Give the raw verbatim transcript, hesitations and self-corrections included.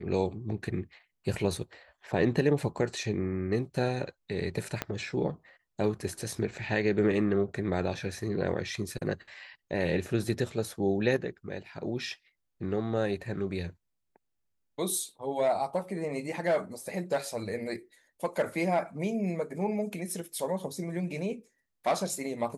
اللي هو ممكن يخلصوا. فانت ليه ما فكرتش ان انت آه، تفتح مشروع او تستثمر في حاجة، بما ان ممكن بعد عشر سنين او عشرين سنة آه، الفلوس دي تخلص وولادك ما يلحقوش ان هم يتهنوا بيها؟ بص، هو اعتقد ان دي حاجه مستحيل تحصل، لان فكر فيها، مين مجنون ممكن يصرف تسعمائة وخمسين مليون جنيه في عشر سنين؟ ما